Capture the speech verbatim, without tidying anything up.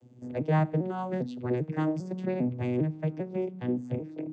A gap in knowledge when it comes to treating pain effectively and safely.